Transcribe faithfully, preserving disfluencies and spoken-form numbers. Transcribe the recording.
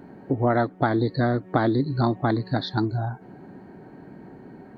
वडाक पालिका पालिका गाउँपालिकासँग